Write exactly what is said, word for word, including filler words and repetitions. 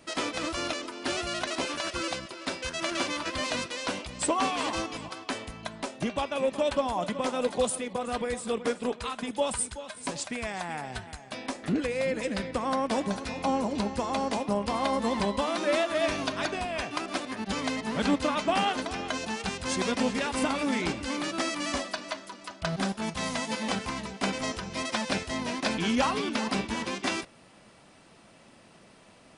Din partea lui Toto, din partea lui Costi, din partea băieților pentru Adi Boss, să știe. Haide! Pentru Traban și pentru viața lui. Ia-l!